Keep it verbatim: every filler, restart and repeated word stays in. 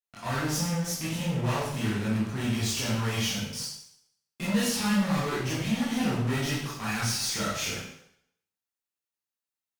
artisans became wealthier than the previous generations. In this time, however, Japan had a rigid class structure.